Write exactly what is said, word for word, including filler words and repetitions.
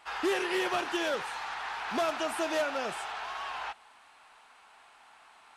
Ir įvartis! Mantas Savėnas!